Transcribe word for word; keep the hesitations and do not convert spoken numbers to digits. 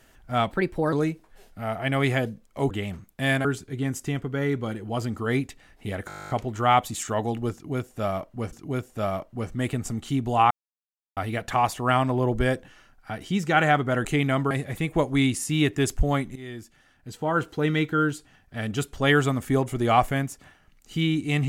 uh, pretty poorly. Uh, I know he had a game and against Tampa Bay, but it wasn't great. He had a couple drops. He struggled with with uh, with with uh, with making some key blocks. Uh, he got tossed around a little bit. Uh, he's got to have a better K number. I, I think what we see at this point is, as far as playmakers and just players on the field for the offense, he in